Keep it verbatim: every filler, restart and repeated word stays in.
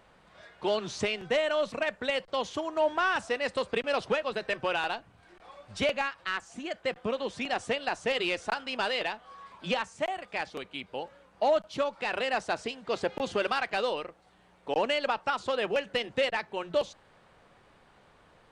con senderos repletos, uno más en estos primeros juegos de temporada. Llega a siete producidas en la serie Sandy Madera y acerca a su equipo. Ocho carreras a cinco se puso el marcador con el batazo de vuelta entera con dos